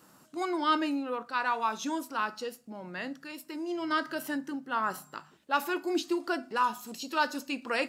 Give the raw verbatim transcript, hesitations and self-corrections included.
Spun oamenilor care au ajuns la acest moment că este minunat că se întâmplă asta. La fel cum știu că la sfârșitul acestui proiect